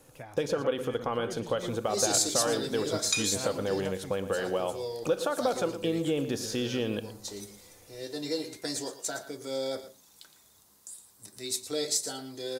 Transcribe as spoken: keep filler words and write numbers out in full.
Thanks everybody for the comments and questions about that. Sorry, there was some confusing stuff in there we didn't explain very well. Let's talk about some in-game decision. Uh, then again, it depends what type of uh, these plate stand uh,